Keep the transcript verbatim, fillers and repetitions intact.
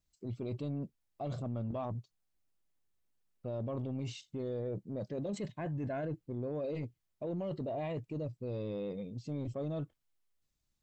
الفرقتين ارخم من بعض. فبرضه مش ما تقدرش تحدد، عارف اللي هو ايه. اول مره تبقى قاعد كده في سيمي فاينال،